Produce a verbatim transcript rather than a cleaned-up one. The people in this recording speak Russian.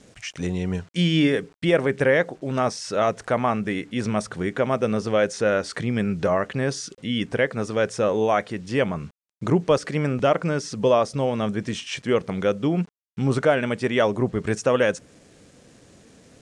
впечатлениями. И первый трек у нас от команды из Москвы. Команда называется Screaming Darkness, и трек называется Lucky Demon. Группа Screaming Darkness была основана в две тысячи четвёртом году. Музыкальный материал группы представляет